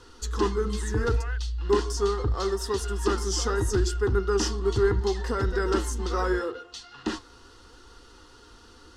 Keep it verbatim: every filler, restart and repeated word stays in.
kondensiert. Nutte, alles was du sagst ist scheiße. Ich bin in der Schule, du im Bunker in der letzten Reihe.